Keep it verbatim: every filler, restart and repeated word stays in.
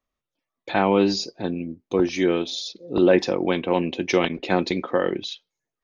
Powers and Bogios later went on to join Counting Crows.